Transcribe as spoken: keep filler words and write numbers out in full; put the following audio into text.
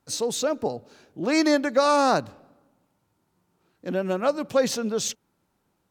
It's so simple. Lean into God. And in another place in this